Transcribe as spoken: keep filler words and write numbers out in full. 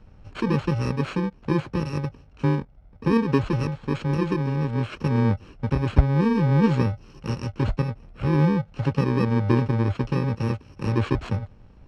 Se desse errado assim, eu esperava que quando desse errado fosse mais ou menos nesse caminho. Então você minimiza a, a questão ruim que ficaria ali dentro de você, que é, no caso, a decepção.